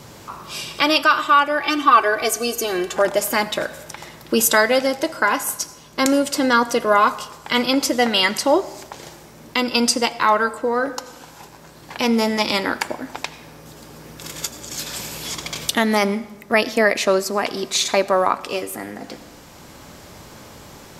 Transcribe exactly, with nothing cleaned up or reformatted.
And it got hotter and hotter as we zoomed toward the center. We started at the crust and moved to melted rock and into the mantle and into the outer core and then the inner core. And then right here it shows what each type of rock is in the